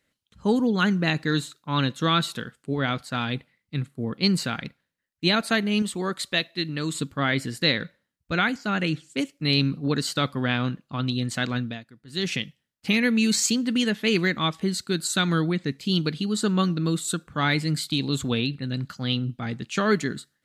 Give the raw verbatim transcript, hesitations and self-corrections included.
total linebackers on its roster, four outside and four inside. The outside names were expected, no surprises there, but I thought a fifth name would have stuck around on the inside linebacker position. Tanner Muse seemed to be the favorite off his good summer with the team, but he was among the most surprising Steelers waived and then claimed by the Chargers.